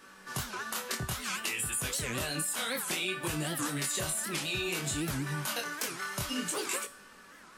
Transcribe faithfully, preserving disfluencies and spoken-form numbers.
Is this a chance or fate whenever it's just me and you?